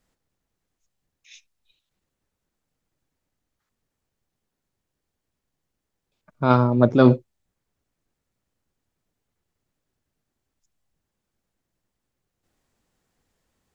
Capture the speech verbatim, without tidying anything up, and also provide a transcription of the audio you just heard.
हाँ मतलब।